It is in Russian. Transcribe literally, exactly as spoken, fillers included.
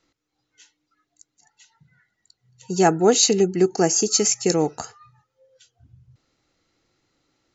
я больше люблю классический рок